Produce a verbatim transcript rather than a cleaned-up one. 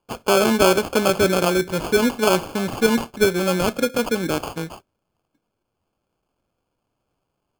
es poden veure com a generalitzacions de les funcions que d'una matrica d'índices.